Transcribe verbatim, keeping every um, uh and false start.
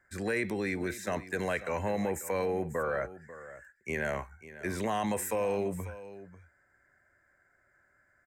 label you with something like a homophobe or a, you know, Islamophobe.